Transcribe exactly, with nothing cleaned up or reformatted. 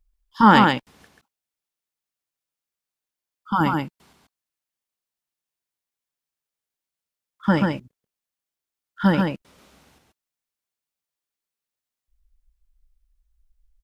はい。はい。はい。はい。はい。